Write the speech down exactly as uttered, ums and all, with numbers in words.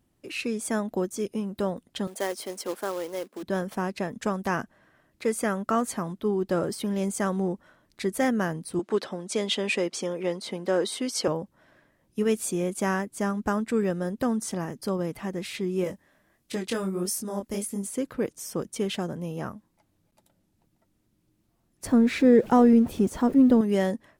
是一项国际运动，正在全球范围内不断发展壮大。这项高强度的训练项目旨在满足不同健身水平人群的需求。一位企业家将帮助人们动起来作为他的事业，这正如 Small Business Secrets 所介绍的那样。曾是奥运体操运动员，